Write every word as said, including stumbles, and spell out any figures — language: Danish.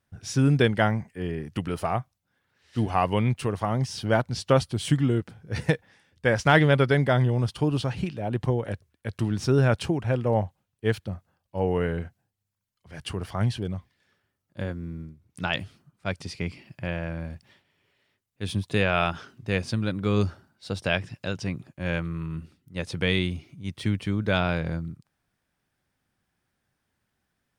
siden dengang øh, du er blevet far. Du har vundet Tour de France, verdens største cykelløb. Da jeg snakkede med dig dengang, Jonas, troede du så helt ærligt på, at, at du ville sidde her to og et halvt år efter og, øh, og være Tour de France-vinder? Øhm, nej, faktisk ikke. Øh, jeg synes, det er, det er simpelthen gået så stærkt, alting. Øh, ja, tilbage i, i tyve tyve, der... Øh,